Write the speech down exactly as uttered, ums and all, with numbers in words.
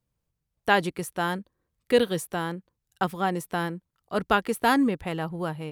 Tajikistan, کرغیزستان، Afghanistan اور پاکستان میں پھیلا ہوا ہے۔